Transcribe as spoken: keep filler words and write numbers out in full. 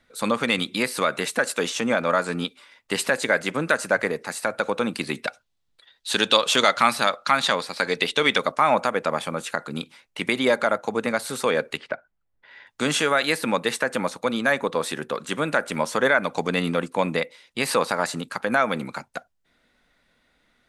その船にイエスは弟子たちと一緒には乗らずに、弟子たちが自分たちだけで立ち去ったことに気づいた。すると、主が感謝、感謝を捧げて人々がパンを食べた場所の近くに、ティベリアから小舟がすそやってきた。群衆はイエスも弟子たちもそこにいないことを知ると、自分たちもそれらの小舟に乗り込んで、イエスを探しにカペナウムに向かった。